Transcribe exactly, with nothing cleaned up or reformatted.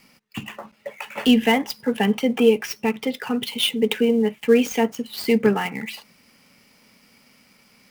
Events prevented the expected competition between the three sets of superliners.